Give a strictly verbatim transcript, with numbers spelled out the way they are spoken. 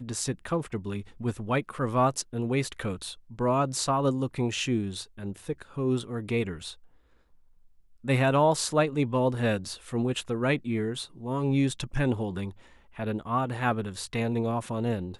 to sit comfortably with white cravats and waistcoats, broad, solid-looking shoes, and thick hose or gaiters. They had all slightly bald heads, from which the right ears, long used to pen-holding, had an odd habit of standing off on end,